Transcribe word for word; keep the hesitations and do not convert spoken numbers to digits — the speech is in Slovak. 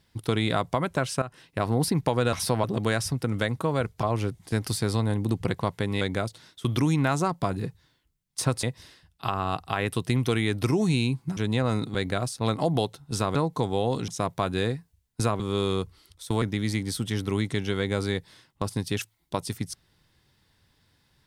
ktorý, a pamätáš sa, ja musím povedať, lebo ja som ten Vancouver pal, že tento sezóne oni budú prekvapenie. Vegas sú druhý na západe. A, a je to tým, ktorý je druhý, že nielen Vegas, len obod za veľkovo v západe, za v, v svojej divízii, kde sú tiež druhý, keďže Vegas je vlastne tiež pacifický.